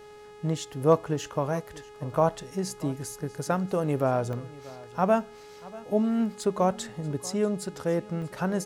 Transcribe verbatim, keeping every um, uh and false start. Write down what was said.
nicht wirklich korrekt, denn Gott ist das gesamte Universum. Aber um zu Gott in Beziehung zu treten, kann es